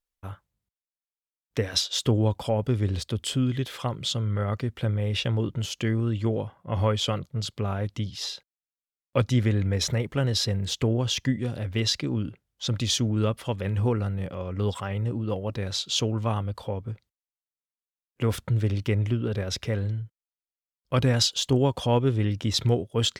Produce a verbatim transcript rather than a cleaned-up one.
Deres store kroppe ville stå tydeligt frem som mørke plamager mod den støvede jord og horisontens blege dis. Og de ville med snablerne sende store skyer af væske ud, som de sugede op fra vandhullerne og lod regne ud over deres solvarme kroppe. Luften ville genlyde af deres kalden, og deres store kroppe ville give små rystelser